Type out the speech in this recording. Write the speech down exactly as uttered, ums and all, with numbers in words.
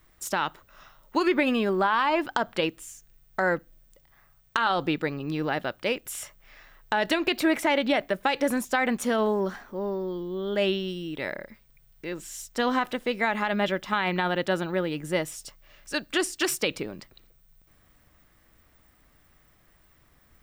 Stop. We'll be bringing you live updates. Or, I'll be bringing you live updates. Uh, don't get too excited yet. The fight doesn't start until later. You'll still have to figure out how to measure time now that it doesn't really exist. So just, just stay tuned.